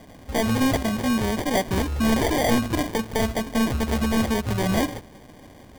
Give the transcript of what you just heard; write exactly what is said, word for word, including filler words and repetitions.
فبالنسبة للإنجليزي that means من غير الأنجليزي تستخدم كتابة البيانات